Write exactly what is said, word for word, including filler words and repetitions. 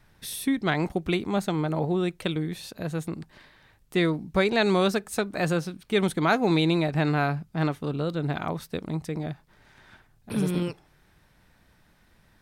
sygt mange problemer, som man overhovedet ikke kan løse. Altså sådan, det er jo på en eller anden måde, så, så, altså, så giver det måske meget god mening, at han har, han har fået lavet den her afstemning, tænker jeg. Altså sådan, mm.